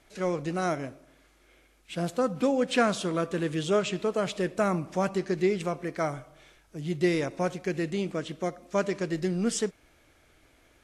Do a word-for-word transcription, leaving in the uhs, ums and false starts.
extraordinară. Și am stat două ceasuri la televizor și tot așteptam, poate că de aici va pleca ideea, poate că de dincolo, poate că de dincolo, nu se